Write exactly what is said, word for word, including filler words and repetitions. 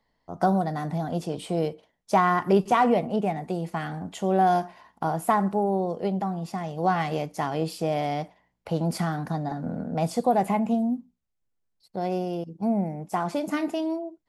呃跟我的男朋友一起去家离家远一点的地方，除了呃散步运动一下以外，也找一些平常可能没吃过的餐厅。所以，嗯，找新餐厅